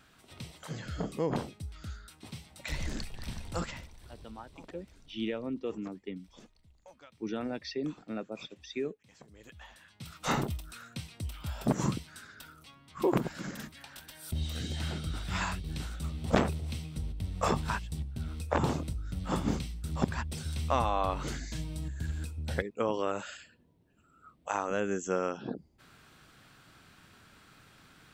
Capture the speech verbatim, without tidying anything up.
Oh. Ok. Ok. La temàtica girava entorn al temps, posant l'accent en la percepció Oh, God. Oh, oh, oh, God. Oh. All right. Well, uh, wow, that is, uh,